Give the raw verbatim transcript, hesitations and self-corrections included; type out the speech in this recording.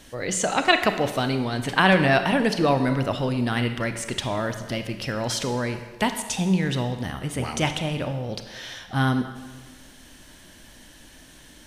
So I've got a couple of funny ones, and I don't know. I don't know if you all remember the whole United Breaks Guitars, the David Carroll story. That's ten years old now. It's a wow. decade old. Um,